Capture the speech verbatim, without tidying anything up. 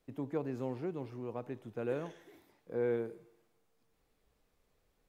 est au cœur des enjeux dont je vous le rappelais tout à l'heure. Euh,